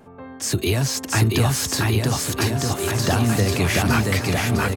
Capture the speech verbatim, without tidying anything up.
Zuerst ein Duft, ein Duft, ein Duft, dann der Geschmack, der Geschmack.